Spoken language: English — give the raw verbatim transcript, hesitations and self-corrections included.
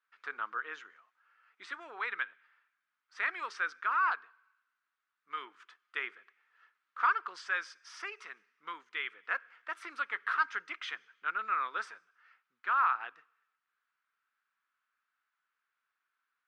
to number Israel. You say, well, wait a minute. Samuel says God moved David. Chronicles says Satan moved David. That, that seems like a contradiction. No, no, no, no, listen. God